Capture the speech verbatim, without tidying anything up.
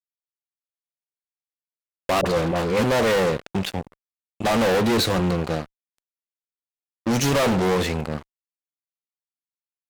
맞아요. 막 옛날에 엄청 나는 어디에서 왔는가, 우주란 무엇인가,